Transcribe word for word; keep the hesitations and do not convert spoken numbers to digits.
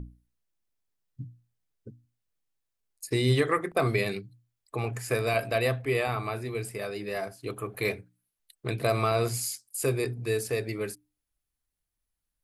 Sí, yo creo que también como que se da- daría pie a más diversidad de ideas. Yo creo que mientras más se, de, de- se diversifique